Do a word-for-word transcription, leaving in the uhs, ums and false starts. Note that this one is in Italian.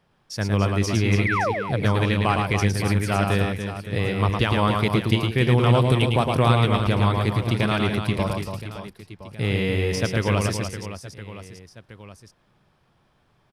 essendo la Desiderio, abbiamo delle barche sensorizzate, eh, mappiamo anche tutti, credo una volta ogni quattro anni mappiamo anche tutti i canali e tutti i porti, e sempre con la stessa